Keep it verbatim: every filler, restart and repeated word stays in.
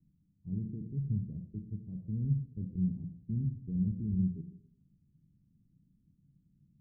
Alle Sätze von Plastikverpackungen sollte man abziehen, bevor man sie in den Bus